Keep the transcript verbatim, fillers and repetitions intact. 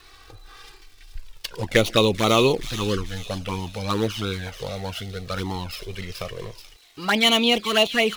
o que ha estado parado, pero bueno, que en cuanto podamos, eh, podamos intentaremos utilizarlo, ¿no? Mañana miércoles seis